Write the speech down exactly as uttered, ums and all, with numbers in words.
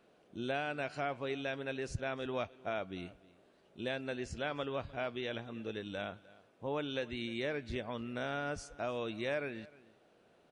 لا نخاف إلا من الإسلام الوهابي، لأن الإسلام الوهابي الحمد لله هو الذي يرجع الناس أو يرجع